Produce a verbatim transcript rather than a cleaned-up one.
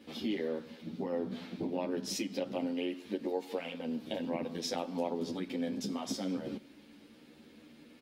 here where the water had seeped up underneath the door frame and, and rotted this out, and water was leaking into my sunroom.